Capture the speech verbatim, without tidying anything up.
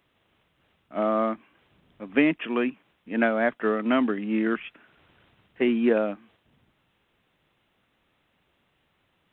uh, eventually, you know, after a number of years, he uh,